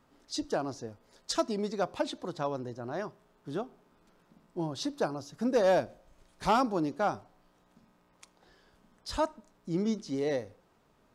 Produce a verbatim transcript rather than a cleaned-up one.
쉽지 않았어요. 첫 이미지가 팔십 퍼센트 자원되잖아요. 그죠? 어, 쉽지 않았어요. 근데 가만 보니까 첫 이미지에